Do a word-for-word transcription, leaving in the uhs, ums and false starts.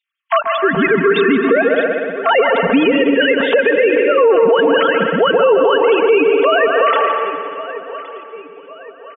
Oxford University Press, I S B N nine seven eight zero one nine one zero one eight eight five.